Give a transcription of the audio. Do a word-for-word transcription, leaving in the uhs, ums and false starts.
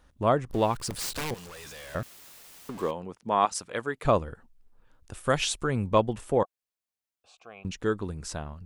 Large blocks of stone lay there, grown with moss of every color. The fresh spring bubbled forth with a strange gurgling sound.